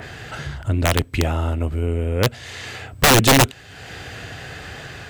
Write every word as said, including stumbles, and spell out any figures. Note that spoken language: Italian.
andare piano. Poi leggendo